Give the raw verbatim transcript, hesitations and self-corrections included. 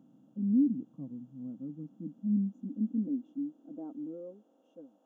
Immediate problem, however, was to obtain some information about Merle Sherlock.